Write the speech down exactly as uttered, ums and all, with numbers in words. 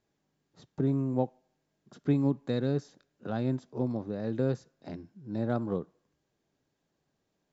Spring Walk Springwood Terrace Lions Home of The Elders and Neram Road